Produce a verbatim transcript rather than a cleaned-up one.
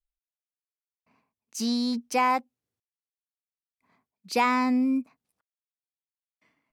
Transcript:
鸡胗、粘